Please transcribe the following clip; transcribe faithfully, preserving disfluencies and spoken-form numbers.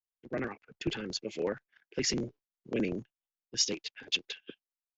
runner-up two times before placing winning the state pageant.